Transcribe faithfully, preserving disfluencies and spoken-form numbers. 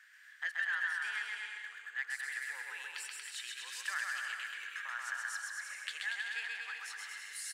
has been outstanding. Between the next three to four weeks, the Chief will start making a new process for Akina Game Points.